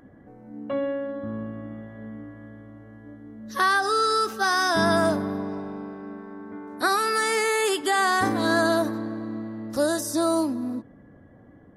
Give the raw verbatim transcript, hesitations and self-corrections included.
How far? Only God puts on